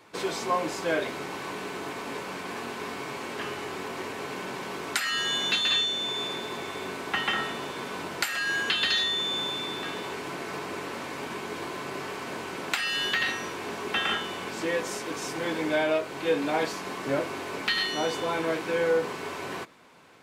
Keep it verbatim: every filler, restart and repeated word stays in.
Just slow and steady. See, it's it's smoothing that up. Get a nice, yep. nice line right there.